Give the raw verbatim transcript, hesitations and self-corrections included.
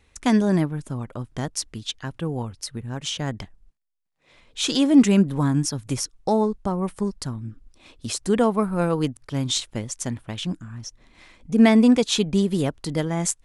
Kendall never thought of that speech afterwards with Harshada. She even dreamed once of this all-powerful Tom. He stood over her with clenched fists and flashing eyes, demanding that she divvy up to the last